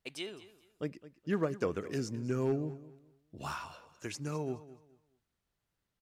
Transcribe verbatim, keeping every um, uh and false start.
I do. Like, you're right, though. There is no, wow, there's no